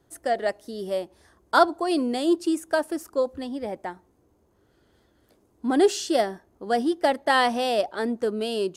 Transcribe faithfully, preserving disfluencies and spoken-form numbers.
कर रखी है, अब कोई नई चीज़ का फिर स्कोप नहीं रहता। मनुष्य वही करता है अंत में